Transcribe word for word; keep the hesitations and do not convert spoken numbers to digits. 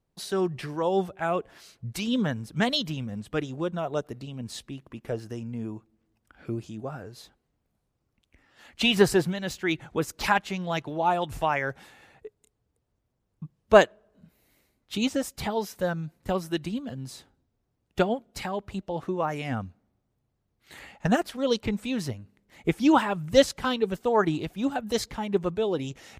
also drove out demons, many demons, but he would not let the demons speak because they knew who he was. Jesus' ministry was catching like wildfire, but Jesus tells them, tells the demons, don't tell people who I am. And that's really confusing. If you have this kind of authority, if you have this kind of ability,